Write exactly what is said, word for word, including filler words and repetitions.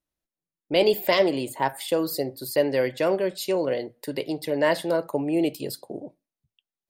Many families have chosen to send their younger children to the International Community School.